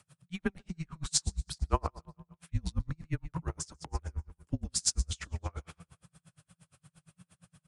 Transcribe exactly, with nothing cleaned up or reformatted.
Even he who sleeps not feels a medium press upon him, full of sinister life.